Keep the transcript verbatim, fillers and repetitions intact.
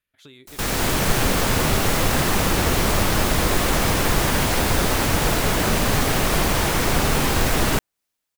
Actually, if